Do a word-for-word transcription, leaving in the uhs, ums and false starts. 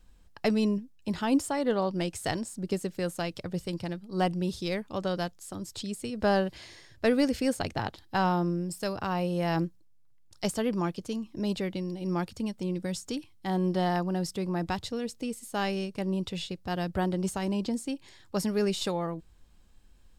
I mean, in hindsight, it all makes sense because it feels like everything kind of led me here, although that sounds cheesy, but but it really feels like that. Um, so I um, I studied marketing, majored in, in marketing at the university. And uh, when I was doing my bachelor's thesis, I got an internship at a brand and design agency. Wasn't really sure